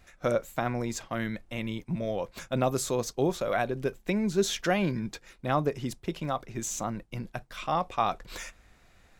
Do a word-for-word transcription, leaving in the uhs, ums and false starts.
her family's home anymore. Another source also added that things are strained now that he's picking up his son in a car park.